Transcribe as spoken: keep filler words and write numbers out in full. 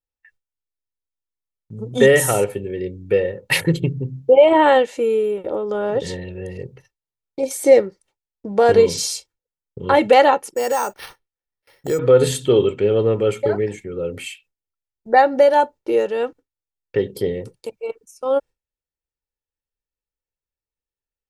B X. harfini vereyim. B. B harfi olur. Evet. İsim. Hı. Barış. Hı. Ay Berat, Berat. Ya Barış da olur. Benim adama Barış koymayı Yok. düşünüyorlarmış. Ben Berat diyorum. Peki. Ee, sonra